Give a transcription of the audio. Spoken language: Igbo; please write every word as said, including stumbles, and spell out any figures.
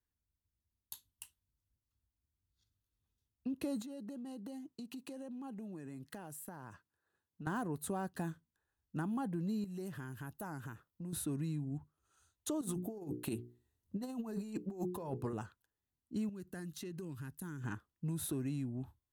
Nkeji edemede ikikere mmadụ nwere nke asaa na-arụtụ aka na mmadụ niile ha nhatanha n'usoro iwu, tozukwa oke n'enweghị ịkpa oke ọbụla inweta nchedo nhatanha n'usoro iwu.